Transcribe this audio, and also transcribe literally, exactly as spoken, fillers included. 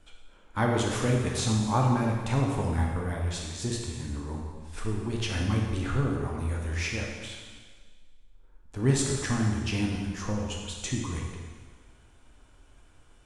I was afraid that some automatic telephone apparatus existed in the room through which I might be heard on the other ships. The risk of trying to jam the controls was too great.